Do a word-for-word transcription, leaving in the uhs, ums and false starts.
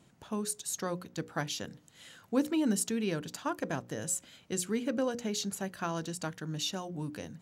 post-stroke depression. With me in the studio to talk about this is rehabilitation psychologist Doctor Michelle Woogan.